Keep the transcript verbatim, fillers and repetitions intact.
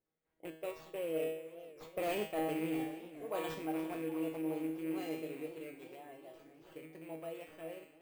Entonces, probablemente tenía, bueno, se embarazó cuando tenía como veintinueve, pero yo creo que ya era suficiente como para ella saber